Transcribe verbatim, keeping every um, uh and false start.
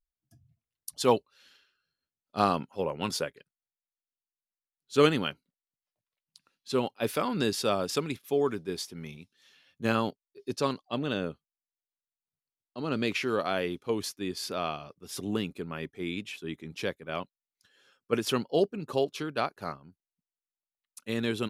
So, um, hold on one second. So anyway, so I found this, uh, somebody forwarded this to me. Now it's on, I'm going to, I'm going to make sure I post this, uh, this link in my page so you can check it out, but it's from open culture dot com. And there's an